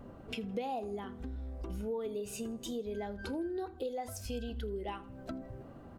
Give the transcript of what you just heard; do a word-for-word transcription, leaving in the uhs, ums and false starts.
più bella, vuole sentire l'autunno e la sfioritura.